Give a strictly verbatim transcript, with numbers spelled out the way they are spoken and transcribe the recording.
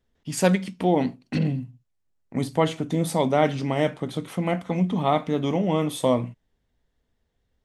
E sabe que, pô, um esporte que eu tenho saudade de uma época, só que foi uma época muito rápida, durou um ano só.